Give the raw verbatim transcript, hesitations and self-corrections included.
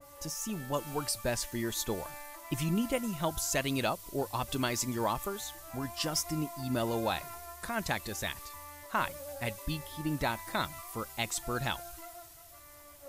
to see what works best for your store. If you need any help setting it up or optimizing your offers, we're just an email away. Contact us at hi at beekeating dot com for expert help.